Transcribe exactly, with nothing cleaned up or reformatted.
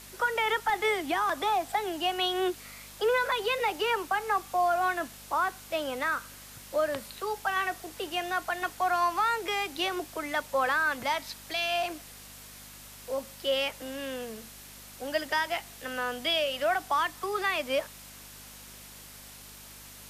கொண்டிருப்பது யாதேசன் கேமிங். இனி நம்ம என்ன கேம் பண்ண போறோம்னு பார்த்தீங்கன்னா ஒரு சூப்பரான குட்டி கேம் தான் பண்ண போறோம். வாங்க கேமுக்குள்ள போலாம். Let's play. ஓகே, ம் உங்களுக்காக நம்ம வந்து இதோட பார்ட் டூ தான் இது.